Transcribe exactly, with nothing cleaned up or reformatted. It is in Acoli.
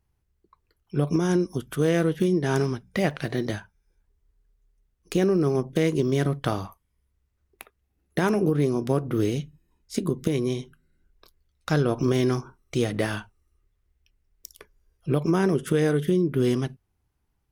Lok man ocwero cwiny dano matek adada, gin onongo pe gimito to, dano guringo bot dwe ci gupenye ka lok meno tye ada. Lok man ocwero cwiny dwe